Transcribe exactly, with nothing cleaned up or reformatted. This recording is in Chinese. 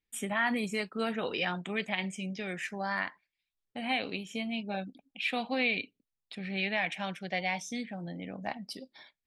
其他的一些歌手一样，不是弹琴就是说爱。那他有一些那个社会，就是有点唱出大家心声的那种感觉。